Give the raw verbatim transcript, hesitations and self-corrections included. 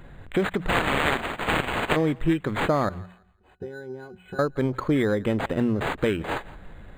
Just upon the snowy peak of sun, staring out sharp and clear against endless space.